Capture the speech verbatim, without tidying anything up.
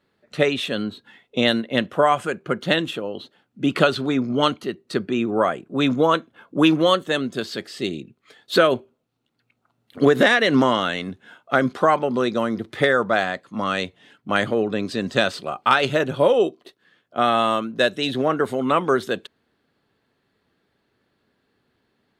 expectations and, and profit potentials because we want it to be right. We want, we want them to succeed. So with that in mind, I'm probably going to pare back my, my holdings in Tesla. I had hoped um, that these wonderful numbers that